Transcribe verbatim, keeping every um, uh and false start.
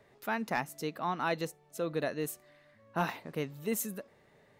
Fantastic. Aren't I just so good at this? Ah, okay, this is the...